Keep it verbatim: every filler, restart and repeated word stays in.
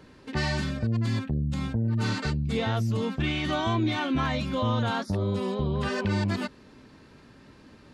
que ha sufrido mi alma y corazón.